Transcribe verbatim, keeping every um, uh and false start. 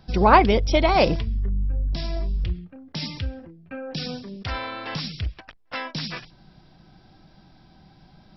Drive it today.